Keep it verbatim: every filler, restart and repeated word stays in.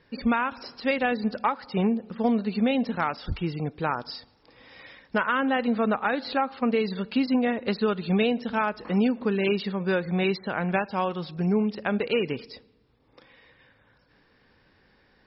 maart tweeduizend achttien vonden de gemeenteraadsverkiezingen plaats. Naar aanleiding van de uitslag van deze verkiezingen is door de gemeenteraad een nieuw college van burgemeester en wethouders benoemd en beëdigd.